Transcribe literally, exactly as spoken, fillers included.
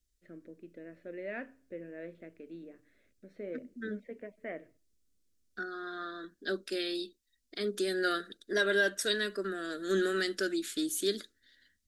un poquito la soledad, pero a la vez la quería. No sé, no Ujú. sé qué hacer. Ah, ok, entiendo. La verdad suena como un momento difícil.